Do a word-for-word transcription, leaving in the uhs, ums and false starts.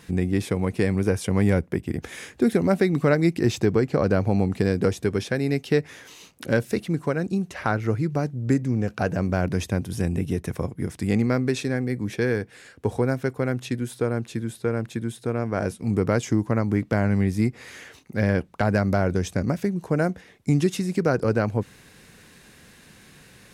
زندگی شما که امروز از شما یاد بگیریم. دکتر، من فکر میکنم یک اشتباهی که آدم ها ممکنه داشته باشن اینه که فکر میکنن این طراحی باید بدون قدم برداشتن تو زندگی اتفاق بیفته. یعنی من بشینم یه گوشه با خودم فکر کنم چی دوست دارم چی دوست دارم چی دوست دارم و از اون به بعد شروع کنم با یک برنامه‌ریزی قدم برداشتن. من فکر میکنم اینجا چیزی که بعد آدم ها